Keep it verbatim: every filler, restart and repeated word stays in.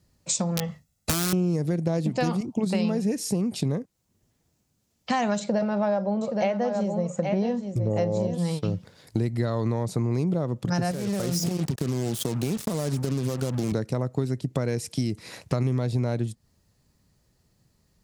né? Sim, é verdade. Então, teve, inclusive, tem. mais recente, né? Cara, eu acho que Dama Vagabundo que é, da Vagabundo, sabia? é da Disney, sabia? É da Disney. Legal, nossa, não lembrava. Porque sério, faz tempo que eu não ouço alguém falar de Dama Vagabundo. Aquela coisa que parece que tá no imaginário de